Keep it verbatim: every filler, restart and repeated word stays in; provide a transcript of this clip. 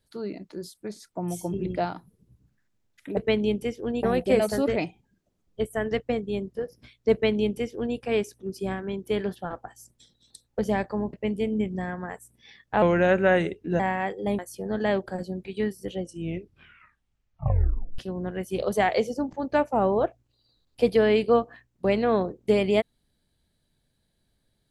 estudio, entonces pues como Sí, complicado. dependientes La únicamente y gente que no están, de- surge. están dependientes, dependientes única y exclusivamente de los papás. O sea, como que dependen de nada más. Ahora la, la, la información o la educación que ellos reciben, que uno recibe, o sea, ese es un punto a favor que yo digo, bueno, deberían